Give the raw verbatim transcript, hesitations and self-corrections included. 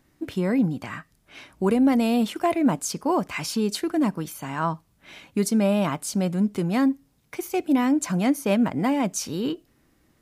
비어입니다. 오랜만에 휴가를 마치고 다시 출근하고 있어요. 요즘에 아침에 눈 뜨면 크쌤이랑 정연쌤 만나야지.